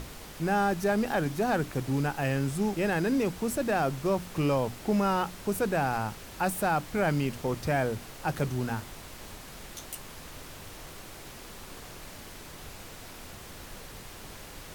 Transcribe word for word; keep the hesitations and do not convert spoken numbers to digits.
na jami'ar jihar Kaduna a yanzu yana nan ne kusa da Golf Club kuma kusa da Asa Pyramid Hotel a Kaduna.